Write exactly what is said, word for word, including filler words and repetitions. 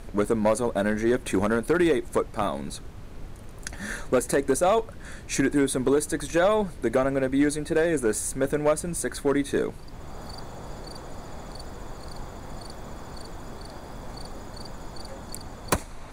with a muzzle energy of two hundred thirty-eight foot-pounds. Let's take this out, shoot it through some ballistics gel. The gun I'm going to be using today is the Smith and Wesson six forty-two.